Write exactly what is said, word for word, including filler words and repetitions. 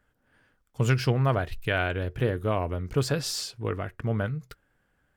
Konstruksjonen av verket er preget av en prosess hvor hvert moment